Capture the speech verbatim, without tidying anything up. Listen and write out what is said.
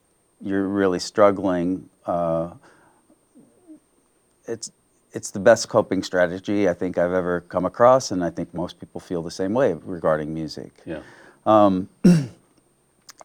you're really struggling, uh, it's it's the best coping strategy I think I've ever come across, and I think most people feel the same way regarding music. Yeah. Um,